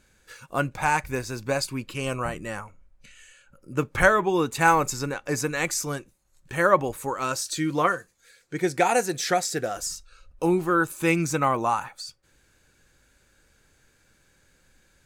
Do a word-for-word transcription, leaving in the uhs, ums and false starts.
unpack this as best we can right now. The parable of the talents is an is an excellent parable for us to learn, because God has entrusted us over things in our lives.